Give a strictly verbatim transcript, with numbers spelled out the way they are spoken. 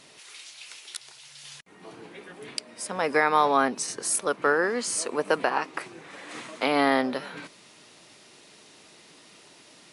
So my grandma wants slippers with a back and